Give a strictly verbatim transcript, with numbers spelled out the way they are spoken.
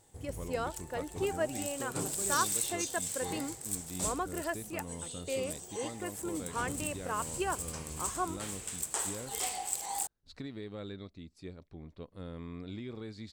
इत्यस्य कल्किवर्येण हस्ताक्षरितप्रतिं मम गृहस्य अट्टे एकस्मिन् भाण्डे प्राप्य अहं scriveva le notizie, appunto. Um, l'irresistibile